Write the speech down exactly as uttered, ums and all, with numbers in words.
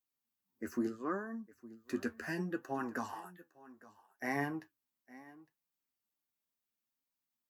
if we learn to depend upon God and, and